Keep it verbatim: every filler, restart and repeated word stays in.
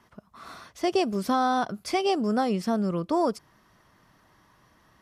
세계 무사, 세계 문화유산으로도